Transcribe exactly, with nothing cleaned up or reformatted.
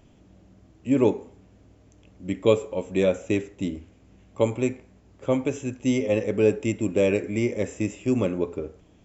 Europe, because of their safety, complexity and ability to directly assist human worker.